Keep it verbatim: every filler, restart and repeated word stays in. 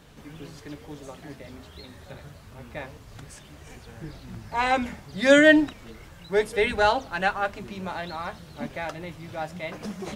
which is going to cause a lot more damage to the end. Okay. Um, urine works very well. I know I can pee my own eye. Okay, I don't know if you guys can.